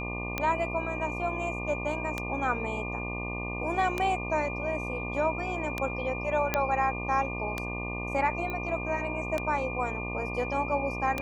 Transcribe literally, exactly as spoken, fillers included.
La recomendación es que tengas una meta. Una meta de tú decir, yo vine porque yo quiero lograr tal cosa. ¿Será que yo me quiero quedar en este país? Bueno, pues yo tengo que buscar